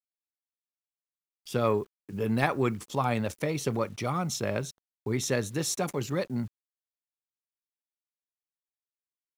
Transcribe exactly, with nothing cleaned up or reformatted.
So then that would fly in the face of what John says, where he says this stuff was written